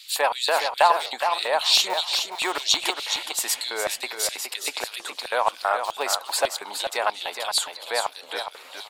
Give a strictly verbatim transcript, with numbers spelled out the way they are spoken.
faire usage d'armes nucléaires, chimiques, biologiques, c'est ce que a déclaré tout à l'heure un responsable militaire américain sous couvert de